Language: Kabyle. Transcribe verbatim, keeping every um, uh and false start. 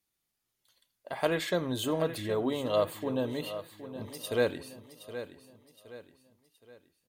Aḥric amenzu ad d-yawi ɣef unamek n tetrarit.